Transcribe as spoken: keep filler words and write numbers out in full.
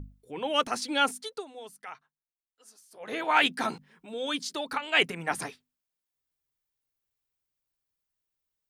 この私が好きと申すか。それはいかん。もう一度考えてみなさい。